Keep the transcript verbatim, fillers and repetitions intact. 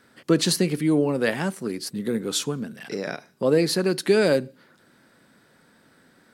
But just think if you were one of the athletes, you're going to go swim in that. Yeah. Well, they said it's good.